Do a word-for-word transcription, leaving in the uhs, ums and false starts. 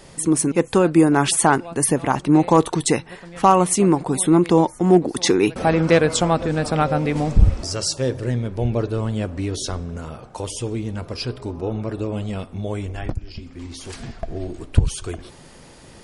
smo se, jer to je bio naš san, da se vratimo kod kuće. Hvala svima koji su nam to omogućili. Za sve vreme bombardovanja bio sam na Kosovu i na početku bombardovanja moji najbliži bili su u Turskoj.